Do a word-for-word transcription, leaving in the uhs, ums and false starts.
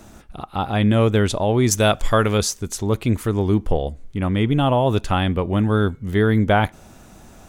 I know there's always that part of us that's looking for the loophole. You know, maybe not all the time, but when we're veering back